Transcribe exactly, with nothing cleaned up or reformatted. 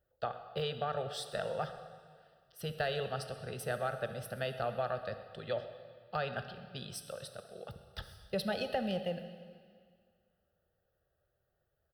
ei varustella sitä ilmastokriisiä varten, mistä meitä on varoitettu jo ainakin viisitoista vuotta. Jos mä itse mietin